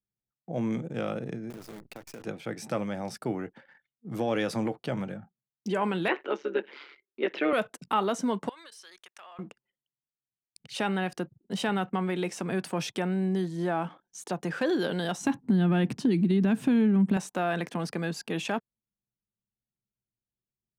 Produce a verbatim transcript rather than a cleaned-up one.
om jag är så kaxig att jag försöker ställa mig i hans skor, vad är det som lockar med det? Ja, men lätt. Alltså det, jag tror att alla som håller på med musik ett tag känner, efter, känner att man vill liksom utforska nya strategier, nya sätt, nya verktyg. Det är därför de flesta elektroniska musiker köper